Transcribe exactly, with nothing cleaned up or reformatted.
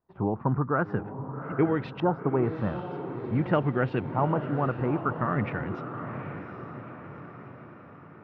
tool from Progressive. It works just the way it sounds. You tell Progressive how much you want to pay for car insurance,